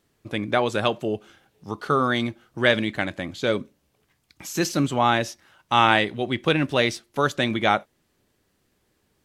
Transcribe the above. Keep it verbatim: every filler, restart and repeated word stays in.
something that was a helpful recurring revenue kind of thing. So systems wise, I what we put in place, first thing we got